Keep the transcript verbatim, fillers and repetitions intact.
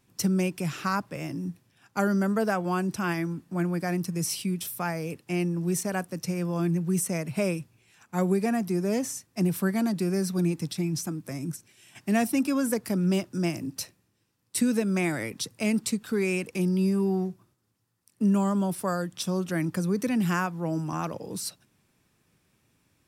to make it happen. I remember that one time when we got into this huge fight and we sat at the table and we said, hey, are we going to do this? And if we're going to do this, we need to change some things. And I think it was the commitment to the marriage and to create a new normal for our children, because we didn't have role models.